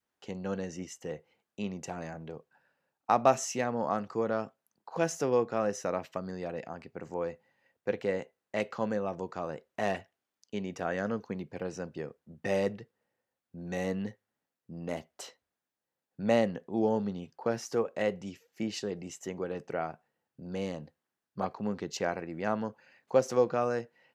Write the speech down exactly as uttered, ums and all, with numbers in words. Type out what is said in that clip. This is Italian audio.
che non esiste in italiano. Abbassiamo ancora. Questa vocale sarà familiare anche per voi, perché è come la vocale E in italiano, quindi per esempio bed, men, net. Men, uomini, questo è difficile distinguere tra man, ma comunque ci arriviamo. Questa vocale